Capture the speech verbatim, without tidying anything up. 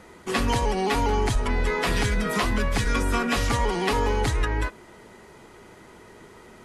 Jeden Tag mit dir ist eine Show.